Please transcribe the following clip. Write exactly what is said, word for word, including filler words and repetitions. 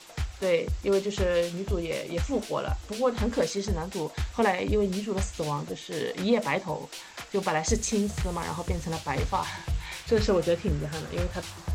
对，因为就是女主也也复活了，不过很可惜是男主后来因为女主的死亡就是一夜白头，就本来是青丝嘛，然后变成了白发，这个是我觉得挺遗憾的，因为他